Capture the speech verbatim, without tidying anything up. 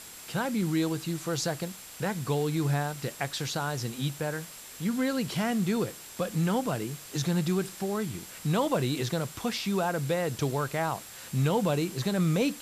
Can I be real with you for a second? That goal you have to exercise and eat better, you really can do it, but nobody is going to do it for you. Nobody is going to push you out of bed to work out. Nobody is going to make